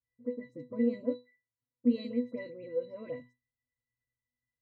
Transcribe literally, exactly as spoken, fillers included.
que te estoy poniendo, tienes que dormir doce horas.